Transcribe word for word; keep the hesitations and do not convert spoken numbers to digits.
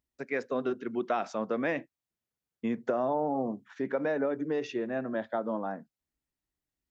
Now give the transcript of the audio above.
essa questão da tributação também. Então, fica melhor de mexer, né, no mercado online.